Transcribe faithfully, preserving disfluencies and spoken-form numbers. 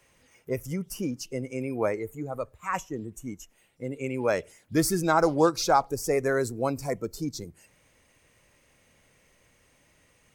If you teach in any way, if you have a passion to teach in any way, this is not a workshop to say there is one type of teaching.